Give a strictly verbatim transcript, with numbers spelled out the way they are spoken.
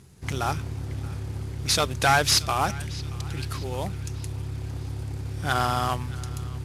We saw the dive spot. Pretty cool. Um,